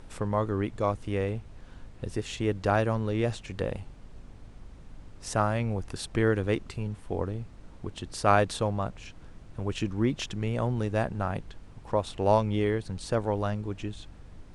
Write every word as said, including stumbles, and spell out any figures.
for Marguerite Gauthier, as if she had died only yesterday, sighing with the spirit of eighteen forty, which had sighed so much, and which had reached me only that night, across long years and several languages,